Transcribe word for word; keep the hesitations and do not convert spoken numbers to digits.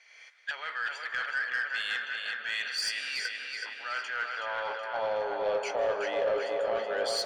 However, the governor intervened and made C. Rajagopalachari of Congress